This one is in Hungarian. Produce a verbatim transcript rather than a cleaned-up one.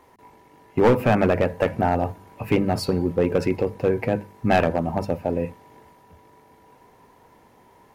Jól felmelegedtek nála, a finn asszony útba igazította őket, merre van a hazafelé.